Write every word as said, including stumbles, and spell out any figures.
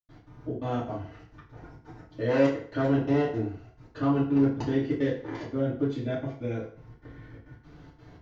Wow. Eric coming in and coming in with the big hit. Go ahead and put you down for that.